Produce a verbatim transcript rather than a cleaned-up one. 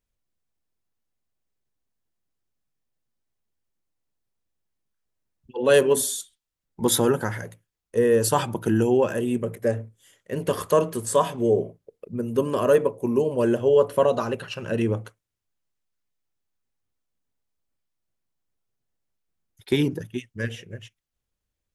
والله بص، بص هقول لك على حاجه. إيه صاحبك اللي هو قريبك ده، انت اخترت تصاحبه من ضمن قرايبك كلهم، ولا هو اتفرض عليك عشان قريبك؟ اكيد اكيد، ماشي ماشي.